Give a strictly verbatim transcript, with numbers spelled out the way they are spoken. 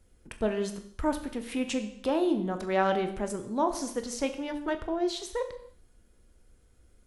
But it is the prospect of future gain, not the reality of present losses, that has taken me off my poise just then.